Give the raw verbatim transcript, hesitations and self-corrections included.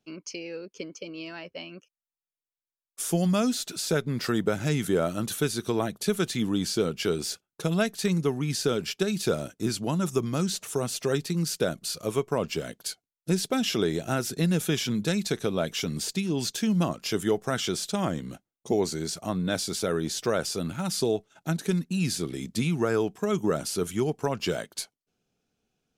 to continue, I think. For most sedentary behavior and physical activity researchers, collecting the research data is one of the most frustrating steps of a project, especially as inefficient data collection steals too much of your precious time, causes unnecessary stress and hassle, and can easily derail progress of your project.